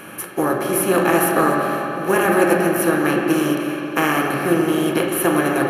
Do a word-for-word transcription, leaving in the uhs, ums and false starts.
or P C O S or whatever the concern might be, and who need someone in their